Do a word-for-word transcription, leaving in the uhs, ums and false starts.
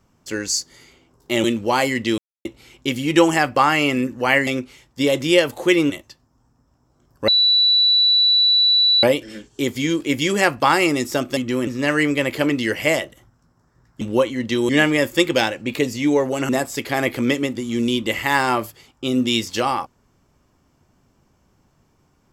and why you're doing it. If you don't have buy-in, why are you the idea of quitting it? Right? Right? Mm-hmm. If you if you have buy-in in something you're doing, it's never even going to come into your head what you're doing. You're not even going to think about it because you are one. That's the kind of commitment that you need to have in these jobs.